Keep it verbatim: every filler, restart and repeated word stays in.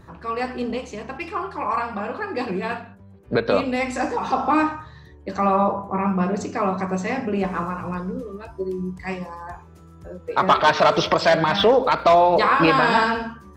Kalau lihat indeks ya, tapi kalau kalau orang baru kan nggak lihat Betul. indeks atau apa. Ya kalau orang baru sih kalau kata saya beli yang aman-aman dulu lah, beli kayak apakah seratus persen masuk atau jangan. Gimana?